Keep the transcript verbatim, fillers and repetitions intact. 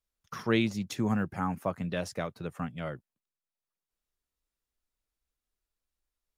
crazy two hundred pound fucking desk out to the front yard.